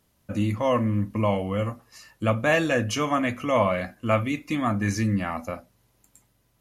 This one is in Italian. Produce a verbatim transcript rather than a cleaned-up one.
Di Hornblower, la bella e giovane Chloe, la vittima designata.